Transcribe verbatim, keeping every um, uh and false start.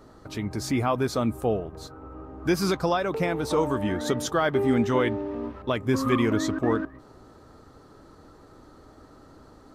watching to see how this unfolds. This is a Kaleido Canvas overview. Subscribe if you enjoyed, like this video to support